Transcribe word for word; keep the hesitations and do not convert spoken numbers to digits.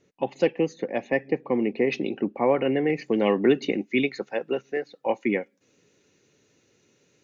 Obstacles to effective communication include power dynamics, vulnerability, and feelings of helplessness or fear.